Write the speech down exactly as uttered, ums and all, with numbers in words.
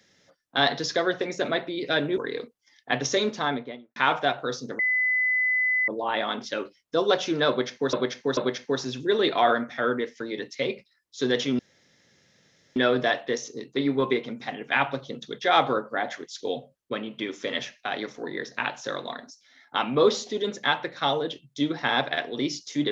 uh, discover things that might be uh, new for you. At the same time, again, you have that person to rely on. So they'll let you know which course, which course, which courses really are imperative for you to take, so that you know that this that you will be a competitive applicant to a job or a graduate school when you do finish uh, your four years at Sarah Lawrence. Uh, most students at the college do have at least two